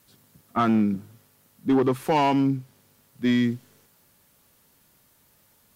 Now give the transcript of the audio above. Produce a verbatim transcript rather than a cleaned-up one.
and they were to form the